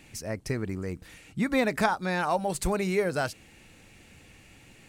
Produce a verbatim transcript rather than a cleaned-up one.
Activity League. You being a cop, man, almost twenty years. I